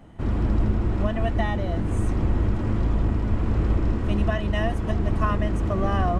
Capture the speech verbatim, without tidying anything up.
Wonder what that is. If anybody knows, put in the comments below.